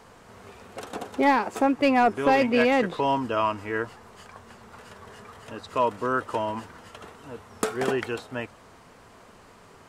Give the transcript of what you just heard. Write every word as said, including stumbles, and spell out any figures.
Yeah, something outside the edge. Extra comb down here. It's called burr comb. It really just makes